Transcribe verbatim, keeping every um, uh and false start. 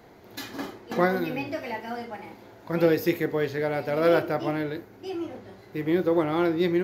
Y el condimento que le acabo de poner. ¿Cuánto decís que puede llegar a tardar hasta ponerle? diez minutos. diez minutos, bueno, ahora diez minutos.